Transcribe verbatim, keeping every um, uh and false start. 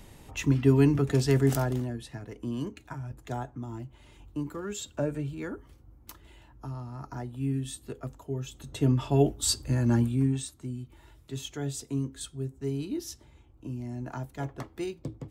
Watch me doing, because everybody knows how to ink. I've got my inkers over here. Uh, I use, the, of course, the Tim Holtz, and I use the Distress inks with these. And I've got the big